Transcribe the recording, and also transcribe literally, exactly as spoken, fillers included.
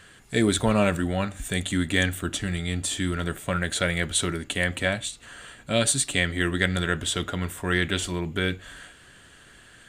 Hey, what's going on, everyone? Thank you again for tuning into another fun and exciting episode of the Camcast. Uh, this is Cam here. We got another episode coming for you just a little bit.